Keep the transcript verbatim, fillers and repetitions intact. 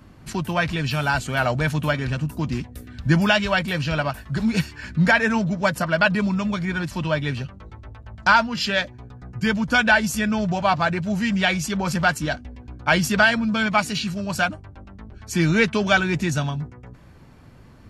Photo Wyclef Jean là, alors, ben photo Wyclef Jean tout côté. De vous laguer Wyclef Jean là-bas. Regardez dans le groupe WhatsApp là, pas de mon nom qui mettre photo Wyclef Jean. Ah mon cher, de vous tant d'haïtiens non bon papa, de pour venir haïtien bon c'est parti. Haïtien pas moun bon passer chiffon comme ça non. C'est reto bral rete zaman.